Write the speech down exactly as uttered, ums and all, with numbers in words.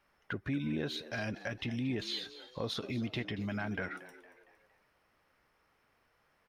Tropelius and Attilius also imitated Menander.